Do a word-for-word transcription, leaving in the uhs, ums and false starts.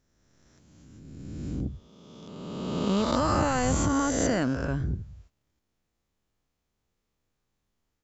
какая самооценка